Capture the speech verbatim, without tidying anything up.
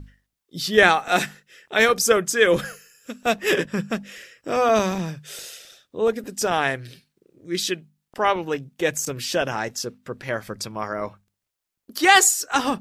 Yeah, uh, I hope so too. uh, look at the time. We should probably get some shut-eye to prepare for tomorrow. Yes! Oh,